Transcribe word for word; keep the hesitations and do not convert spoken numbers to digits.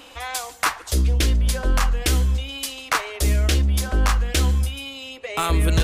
I'm vanilla